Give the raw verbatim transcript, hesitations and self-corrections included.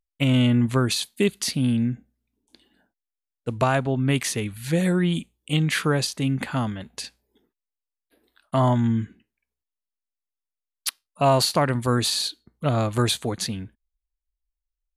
in verse fifteen, the Bible makes a very interesting comment. Um, I'll start in verse uh, verse fourteen.